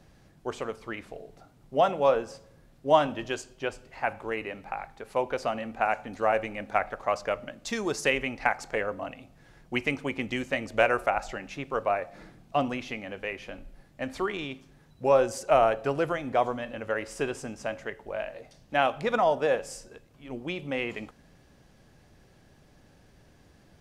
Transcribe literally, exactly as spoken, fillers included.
were sort of threefold. One was, one, to just, just have great impact, to focus on impact and driving impact across government. Two was saving taxpayer money. We think we can do things better, faster, and cheaper by unleashing innovation. And three was uh, delivering government in a very citizen-centric way. Now, given all this, you know, we've made